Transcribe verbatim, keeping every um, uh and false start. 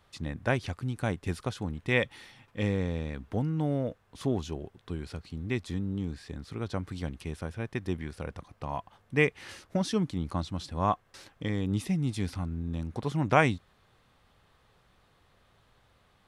ねだいひゃくにかい手塚賞にて、えー、煩悩僧正という作品で準入選、それがジャンプギガに掲載されてデビューされた方で、本誌読み切りに関しましては、えー、にせんにじゅうさんねん今年のだい